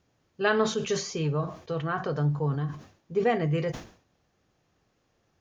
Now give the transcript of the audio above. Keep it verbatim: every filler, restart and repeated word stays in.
L'anno successivo, tornato ad Ancona, divenne direttore